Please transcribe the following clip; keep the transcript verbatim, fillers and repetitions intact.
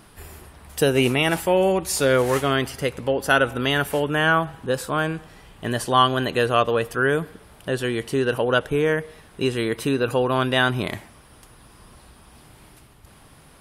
to the manifold. So we're going to take the bolts out of the manifold now, this one and this long one that goes all the way through. Those are your two that hold up here. These are your two that hold on down here.